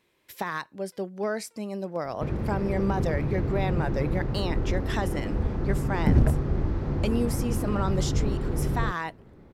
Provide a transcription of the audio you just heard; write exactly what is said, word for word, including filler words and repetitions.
Fat was the worst thing in the world from your mother, your grandmother, your aunt, your cousin, your friends. And you see someone on the street who's fat